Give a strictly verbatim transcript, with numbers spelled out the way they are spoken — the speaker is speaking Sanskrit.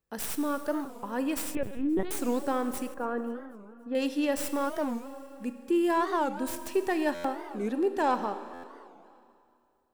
अस्माकम् आयस्य भिन्नस्रोतांसि कानि, यैः अस्माकं वित्तीयाः दुस्स्थितयः निर्मिताः?